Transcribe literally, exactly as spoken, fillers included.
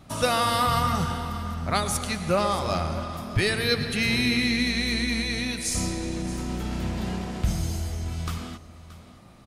Раскидала перья птиц.